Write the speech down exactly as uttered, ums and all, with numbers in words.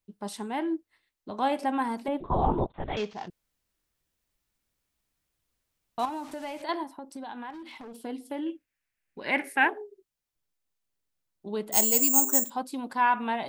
البشاميل لغاية لما هتلاقي قوامه ابتدى يتقل. قوامه ابتدى يتقل هتحطي بقى ملح وفلفل وقرفة وتقلبي. ممكن تحطي مكعب مرق